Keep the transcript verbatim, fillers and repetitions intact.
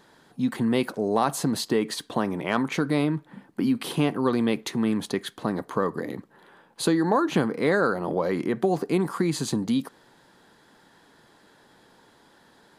You can make lots of mistakes playing an amateur game, but you can't really make too many mistakes playing a pro game. So your margin of error, in a way, it both increases and decreases.